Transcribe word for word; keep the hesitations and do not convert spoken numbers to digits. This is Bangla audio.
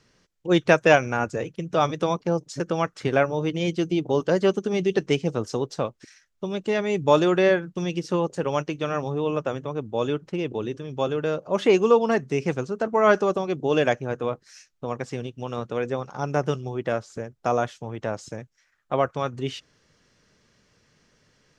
ওইটাতে আর না যাই, কিন্তু আমি তোমাকে হচ্ছে তোমার থ্রিলার মুভি নিয়ে যদি বলতে হয়, যেহেতু তুমি এই দুইটা দেখে ফেলছো বুঝছো, তোমাকে আমি বলিউডের, তুমি কিছু হচ্ছে রোমান্টিক জনার মুভি বললো, তো আমি তোমাকে বলিউড থেকেই বলি। তুমি বলিউডে অবশ্যই এগুলো মনে হয় দেখে ফেলছো, তারপর হয়তো বা তোমাকে বলে রাখি, হয়তো বা তোমার কাছে ইউনিক মনে হতে পারে। যেমন আন্ধাধুন মুভিটা আছে, তালাশ মুভিটা আছে, আবার তোমার দৃশ্য